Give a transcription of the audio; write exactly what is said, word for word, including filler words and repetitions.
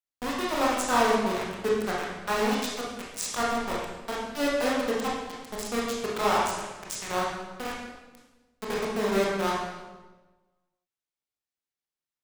Nothing alongside me could come. I reached the scuttle and peered over the top and searched the glass. It's not there. It was the red line.